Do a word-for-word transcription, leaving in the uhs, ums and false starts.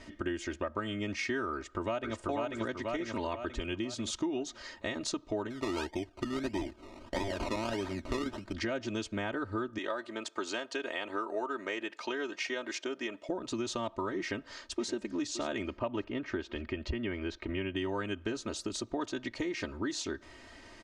producers by bringing in shearers, providing a providing for educational opportunities in schools, and supporting the local community. A S I was encouraged that the judge in this matter heard the arguments presented, and her order made it clear that she understood the importance of this operation, specifically citing the public interest in continuing this community-oriented business that supports education, research,